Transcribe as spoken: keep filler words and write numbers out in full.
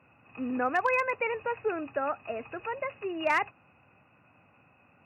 No me voy a meter en tu asunto, es tu fantasía.